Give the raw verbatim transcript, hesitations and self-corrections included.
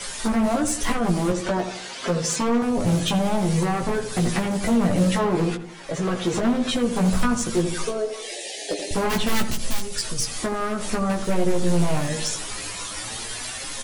I was telling us that though Cyril and Jan and Robert and Anthea enjoyed as much as any children possibly could, the pleasure of the thanks was far, far greater than theirs.